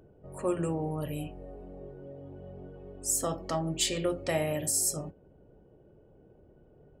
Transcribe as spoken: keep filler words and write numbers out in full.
colori sotto un cielo terso.